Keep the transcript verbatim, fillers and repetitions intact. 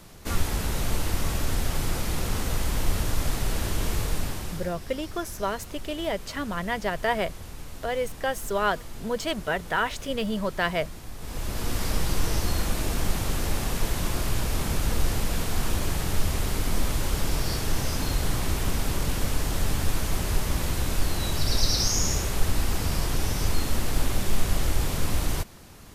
Broccoli को स्वास्थ्य के लिए अच्छा माना जाता है, पर इसका स्वाद मुझे बर्दाश्त ही नहीं होता है।